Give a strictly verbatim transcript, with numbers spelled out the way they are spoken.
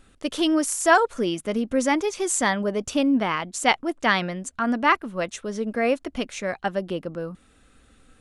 The king was so pleased that he presented his son with a tin badge set with diamonds, on the back of which was engraved the picture of a gigaboo.